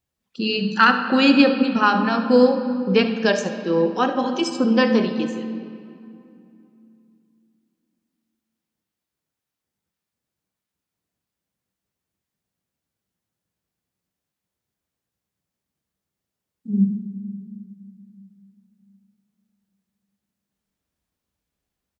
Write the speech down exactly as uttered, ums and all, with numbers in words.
कि आप कोई भी अपनी भावना को व्यक्त कर सकते हो और बहुत ही सुंदर तरीके से। हुँ।